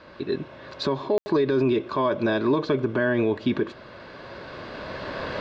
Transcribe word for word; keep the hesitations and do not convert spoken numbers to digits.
So hopefully it doesn't get caught in that. It looks like the bearing will keep it.